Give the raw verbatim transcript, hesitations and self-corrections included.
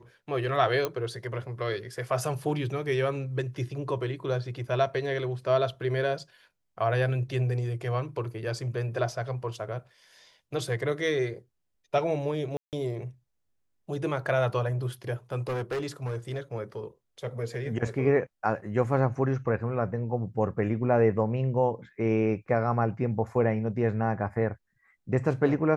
Bueno, yo no la veo, pero sé que, por ejemplo, ese Fast and Furious, ¿no? Que llevan veinticinco películas y quizá la peña que le gustaba las primeras ahora ya no entiende ni de qué van porque ya simplemente las sacan por sacar. No sé, creo que está como muy, muy, muy demacrada toda la industria, tanto de pelis como de cines, como de todo. O sea, como de series, Yo como es de todo. que a- yo Fast and Furious, por ejemplo, la tengo como por película de domingo, eh, que haga mal tiempo fuera y no tienes nada que hacer. De estas Mm. películas